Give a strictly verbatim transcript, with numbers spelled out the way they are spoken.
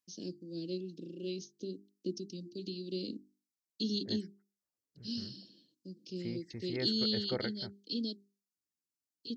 a jugar el resto de tu tiempo libre y... Es, y uh-huh. okay, sí, okay. sí, sí, es, y, es correcto. Y no, y no, y